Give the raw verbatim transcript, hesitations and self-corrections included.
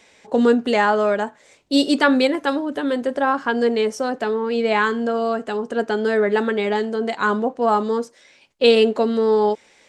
como empleado, ¿verdad? Y, y también estamos justamente trabajando en eso, estamos ideando, estamos tratando de ver la manera en donde ambos podamos en como